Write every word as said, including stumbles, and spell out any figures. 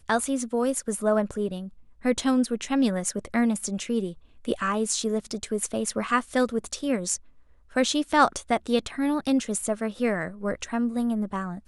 Elsie's voice was low and pleading. Her tones were tremulous with earnest entreaty. The eyes she lifted to his face were half filled with tears, for she felt that the eternal interests of her hearer were trembling in the balance.